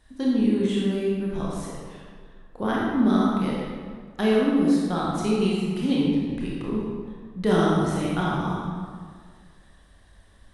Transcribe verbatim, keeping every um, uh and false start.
than usually repulsive. Quite marked. I almost fancy he's killing people, dumb as they are.